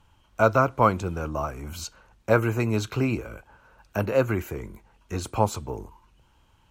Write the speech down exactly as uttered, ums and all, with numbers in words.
At that point in their lives, everything is clear, and everything is possible.